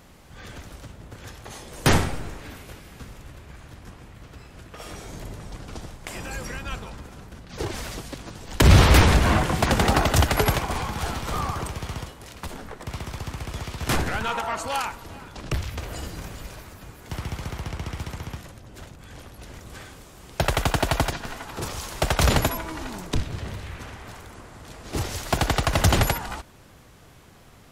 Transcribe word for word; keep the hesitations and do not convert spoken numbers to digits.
Граната пошла!